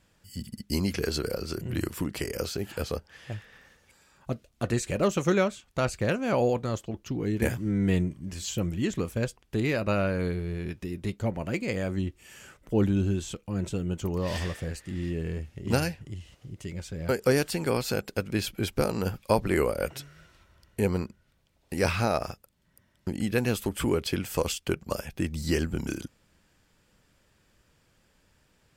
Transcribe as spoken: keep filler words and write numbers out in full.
i, inde i klasseværelset, mm. bliver jo fuld kaos, ikke? Altså... Ja. Og, og det skal der jo selvfølgelig også. Der skal være orden og struktur i det, ja. Men som vi lige har slået fast, det, er der, det, det kommer der ikke af, at vi bruger lydighedsorienterede metoder og holder fast i, i, Nej. i, i ting og sager. Og, og jeg tænker også, at, at hvis, hvis børnene oplever, at jamen, jeg har i den her struktur til for at støtte mig, det er et hjælpemiddel.